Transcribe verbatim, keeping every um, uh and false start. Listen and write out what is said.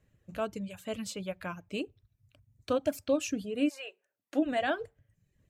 ότι ενδιαφέρεσαι για κάτι, τότε αυτό σου γυρίζει boomerang